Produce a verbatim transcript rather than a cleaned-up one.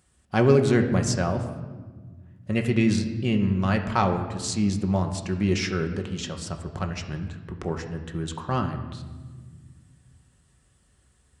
I will exert myself, and if it is in my power to seize the monster, be assured that he shall suffer punishment proportionate to his crimes.